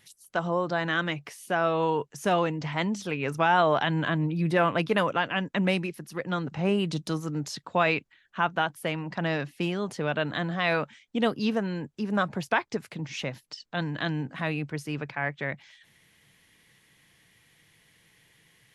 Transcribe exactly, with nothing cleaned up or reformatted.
the whole dynamic so so intensely as well, and and you don't like, you know, and and maybe if it's written on the page it doesn't quite have that same kind of feel to it, and and how, you know, even even that perspective can shift, and and how you perceive a character.